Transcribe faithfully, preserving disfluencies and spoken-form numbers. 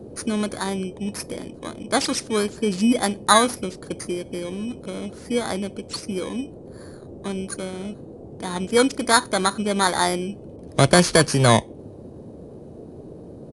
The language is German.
nur mit einem gut stellen wollen. Das ist wohl für sie ein Ausschlusskriterium äh, für eine Beziehung. Und äh, da haben wir uns gedacht, da machen wir mal ein... 私たちの